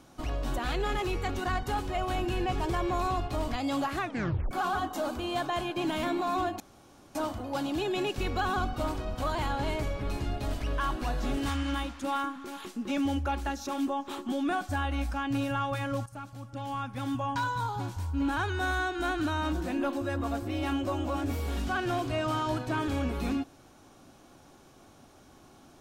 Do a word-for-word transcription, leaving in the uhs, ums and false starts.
Tano na nitatura tope wengine kangamoko. Na nyonga hadi koto bia baridi na ya moto. Uwa ni mimi ni kiboko. Oya we. Kwa jina naitwa Ndimu mkata shombo. Mume utalika nilawe luksa kutoa vyombo. Oh. Mama mama mpendo kubeba kofia mgongoni. Kanoge wa utamu nikim